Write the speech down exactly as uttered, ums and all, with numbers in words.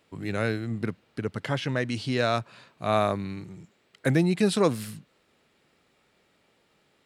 you know, a bit of, bit of percussion maybe here. Um, and then you can sort of